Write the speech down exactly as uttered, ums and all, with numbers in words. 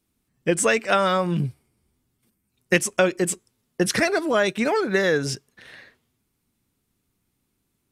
It's like um, it's uh, it's it's kind of like, you know what it is.